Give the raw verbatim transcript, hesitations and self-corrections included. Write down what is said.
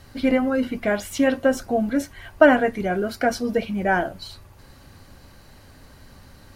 Quiere modificar ciertas cumbres para retirar los casos degenerados.